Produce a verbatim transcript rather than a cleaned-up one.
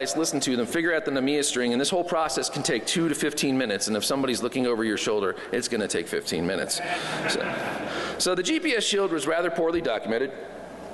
Listen to them, figure out the Namiya string, and this whole process can take two to fifteen minutes, and if somebody's looking over your shoulder, it's going to take fifteen minutes. So, so the G P S shield was rather poorly documented.